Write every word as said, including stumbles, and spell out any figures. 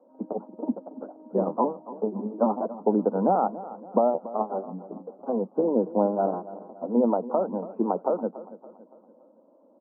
You know, you don't have to believe it or not. But uh, the funniest thing is when uh, me and my partner, she, my partner,